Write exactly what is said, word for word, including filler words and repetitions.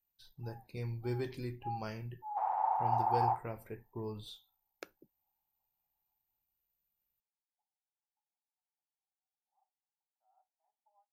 that came vividly to mind from the well-crafted prose.